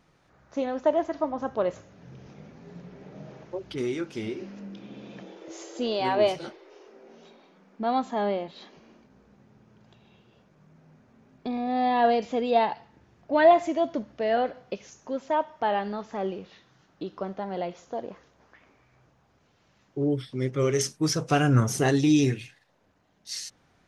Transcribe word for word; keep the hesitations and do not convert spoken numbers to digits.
Sí, me gustaría ser famosa por eso. Ok, ok, Sí, me a ver, gusta. vamos a ver. Eh, a ver, sería, ¿cuál ha sido tu peor excusa para no salir? Y cuéntame la historia. Uf, mi peor excusa para no salir.